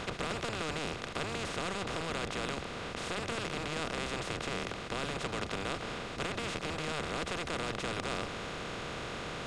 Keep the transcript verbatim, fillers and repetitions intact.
ప్రపంచంలోని అన్ని సార్వభౌమ రాజ్యాలు సెంట్రల్ ఇండియా ఏజెన్సీచే పాలించబడుతున్న బ్రిటిష్ ఇండియా రాచరిక రాజ్యాలుగా